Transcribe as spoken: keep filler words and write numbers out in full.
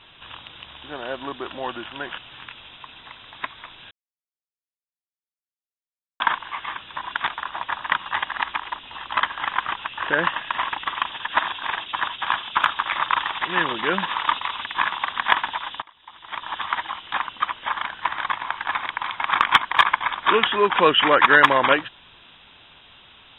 We're going to add a little bit more of this mix. Okay. There we go. Looks a little closer like Grandma makes.